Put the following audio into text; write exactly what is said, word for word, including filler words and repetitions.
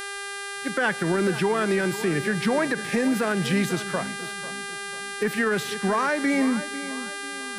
Get back to, we're in the joy on the unseen. If your joy depends on Jesus Christ, if you're ascribing